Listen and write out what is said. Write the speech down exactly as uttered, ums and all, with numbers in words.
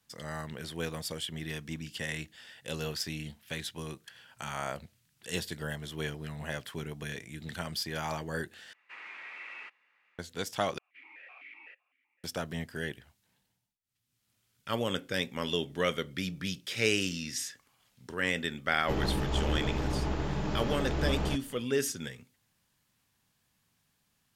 um, as well on social media, B B K L L C, Facebook, uh, Instagram as well. We don't have Twitter, but you can come see all our work. Let's, let's talk. Let's stop being creative. I want to thank my little brother B B K's Brandon Bowers for joining us. I want to thank you for listening.